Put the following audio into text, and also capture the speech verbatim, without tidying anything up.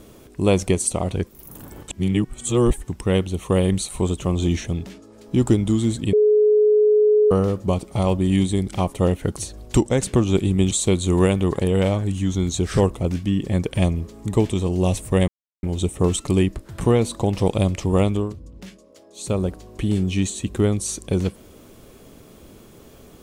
Let's get started. We need observe to prep the frames for the transition. You can do this in but I'll be using After Effects. To export the image, set the render area using the shortcut B and N. Go to the last frame of the first clip, press control M to render, select P N G sequence as a